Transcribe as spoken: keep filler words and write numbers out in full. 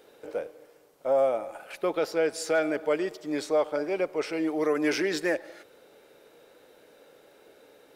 Что касается социальной политики, не слава повышению уровня жизни.